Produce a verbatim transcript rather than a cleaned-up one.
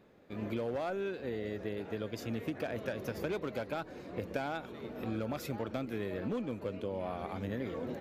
global eh, de, de lo que significa esta, esta feria, porque acá está lo más importante del mundo en cuanto a, a minería.